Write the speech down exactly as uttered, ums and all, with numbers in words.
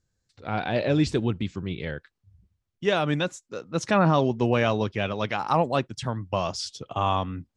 I, at least it would be for me, Eric. Yeah, I mean, that's that's kind of how the way I look at it. Like, I, I don't like the term bust. Um,